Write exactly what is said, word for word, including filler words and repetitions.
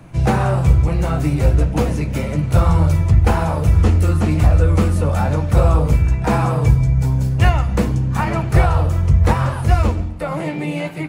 Out when all the other boys are getting thrown out. Those be hella rude, so I don't go out. No, I don't go out. So don't hit me if you